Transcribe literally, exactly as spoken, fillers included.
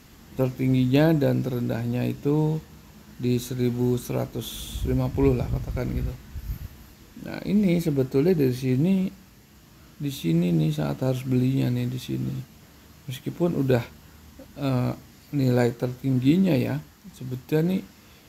tertingginya dan terendahnya itu di seribu seratus lima puluh lah katakan gitu. Nah ini sebetulnya dari sini, di sini nih saat harus belinya nih di sini, meskipun udah uh, nilai tertingginya ya, sebetulnya nih